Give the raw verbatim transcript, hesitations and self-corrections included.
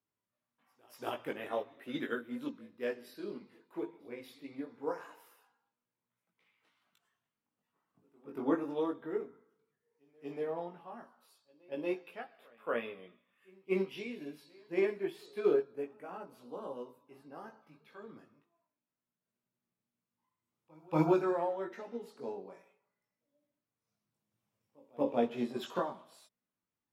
It's not going to help Peter. He'll be dead soon. Quit wasting your breath. But the word of the Lord grew in their own hearts, and they kept praying. In Jesus, they understood that God's love is not determined by whether all our troubles go away, but by Jesus' cross.